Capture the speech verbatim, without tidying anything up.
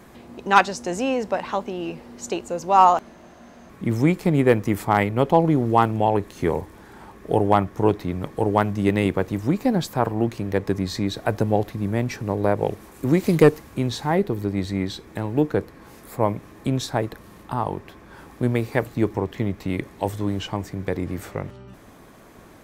not just disease, but healthy states as well. If we can identify not only one molecule or one protein or one D N A, but if we can start looking at the disease at the multidimensional level, if we can get inside of the disease and look at from inside out, we may have the opportunity of doing something very different.